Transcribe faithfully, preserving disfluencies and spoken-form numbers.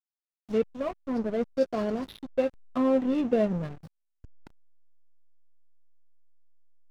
Les plans sont dressés par l'architecte Henri Bernard.